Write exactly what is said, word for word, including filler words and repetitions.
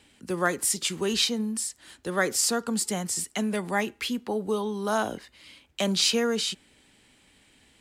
the right situations, the right circumstances, and the right people will love and cherish you.